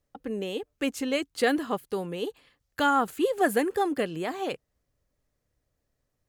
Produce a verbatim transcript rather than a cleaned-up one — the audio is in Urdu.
آپ نے پچھلے چند ہفتوں میں کافی وزن کم کر لیا ہے!